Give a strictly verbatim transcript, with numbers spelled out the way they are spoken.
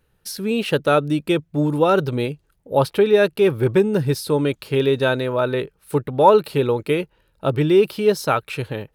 वीं शताब्दी के पूर्वार्ध में ऑस्ट्रेलिया के विभिन्न हिस्सों में खेले जाने वाले फ़ुटबॉल खेलों के अभिलेखीय साक्ष्य हैं।